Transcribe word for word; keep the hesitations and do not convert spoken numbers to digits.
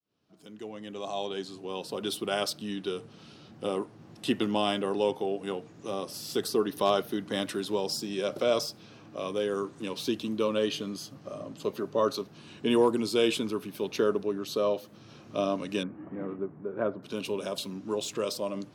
And going into the holidays as well, so I just would ask you to uh, keep in mind our local, you know, uh, six thirty-five Food Pantry as well, C E F S. Uh, they are, you know, seeking donations. Um, so if you're parts of any organizations or if you feel charitable yourself, um, again, you know, that, that has the potential to have some real stress on them.